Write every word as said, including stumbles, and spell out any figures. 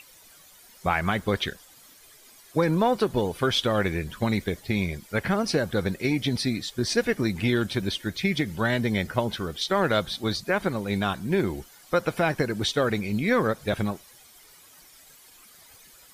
by Mike Butcher. When Multiple first started in twenty fifteen, the concept of an agency specifically geared to the strategic branding and culture of startups was definitely not new, but the fact that it was starting in Europe definitely